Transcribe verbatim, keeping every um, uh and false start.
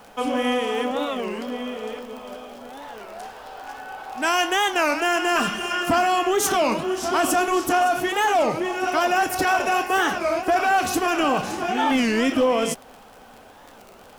نه نه نه نه نه فراموش کن اصلا اون طرفی نرو غلط کردم من ببخش منو میدوز